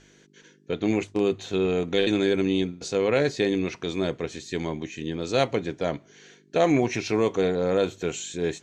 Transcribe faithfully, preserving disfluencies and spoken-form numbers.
Потому что вот Галина, наверное, мне не даст соврать, я немножко знаю про систему обучения на Западе, там, там очень широкая развитая